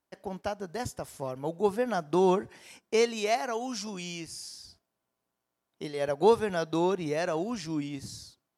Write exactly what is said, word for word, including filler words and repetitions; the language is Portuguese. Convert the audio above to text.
é contada desta forma. O governador, ele era o juiz. Ele era governador e era o juiz.